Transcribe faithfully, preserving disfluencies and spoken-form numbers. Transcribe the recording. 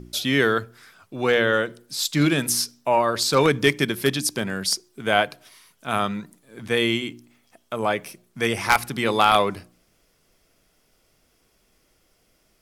year where students are so addicted to fidget spinners that um, they like they have to be allowed